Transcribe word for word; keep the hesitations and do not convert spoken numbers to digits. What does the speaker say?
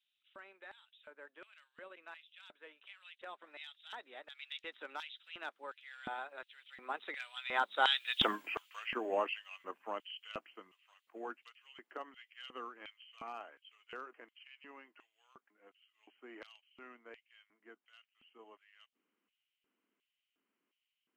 framed out. So they're doing a really nice job. So you can't really tell from the outside yet. I mean, they did some nice cleanup work here uh, two or three months ago on the outside. Did some, some pressure washing on the front steps and the front porch, but it's really come together inside. So they're continuing to work, and we'll see how soon they can get that facility up.